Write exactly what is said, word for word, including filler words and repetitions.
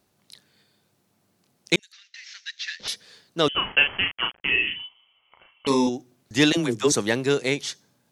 In the context of the church, now to dealing with those of younger age,